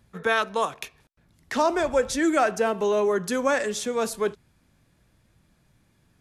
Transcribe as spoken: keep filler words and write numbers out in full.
bad luck. Comment what you got down below or duet and show us what